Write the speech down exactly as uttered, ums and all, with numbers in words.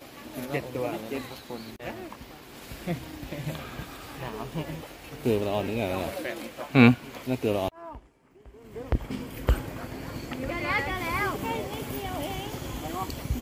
เจ็ดตัวเจ็ดคนหนาวเกลือร้อนนึกไงล่ะอืมน่าเกลือร้อน